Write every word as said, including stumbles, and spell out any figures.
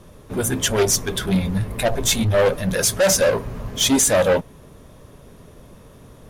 With a choice between cappuccino and espresso, she settled